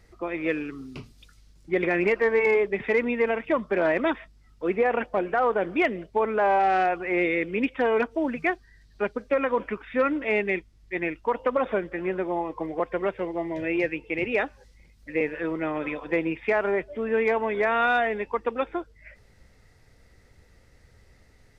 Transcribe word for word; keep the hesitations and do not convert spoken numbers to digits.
y el, y el gabinete de, de Seremi de la región, pero además hoy día respaldado también por la eh, ministra de Obras Públicas respecto a la construcción en el en el corto plazo, entendiendo como, como corto plazo como medidas de ingeniería, de, de, uno, digamos, de iniciar estudios, digamos, ya en el corto plazo,